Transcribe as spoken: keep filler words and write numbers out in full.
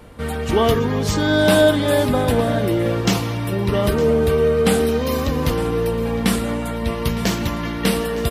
Suaru serie mawanya uraro